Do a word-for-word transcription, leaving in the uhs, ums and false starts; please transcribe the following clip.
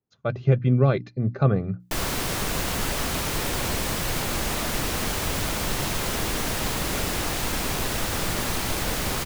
but he had been right in coming.